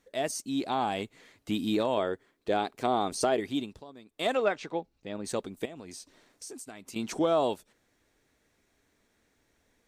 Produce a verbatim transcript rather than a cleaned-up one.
S E I D E R dot com. Cider Heating, Plumbing, and Electrical. Families helping families since nineteen twelve.